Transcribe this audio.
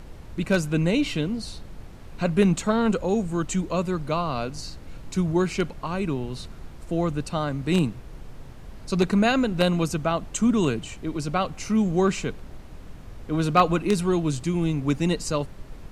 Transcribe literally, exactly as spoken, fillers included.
because the nations had been turned over to other gods to worship idols for the time being. So the commandment then was about tutelage. It was about true worship. It was about what Israel was doing within itself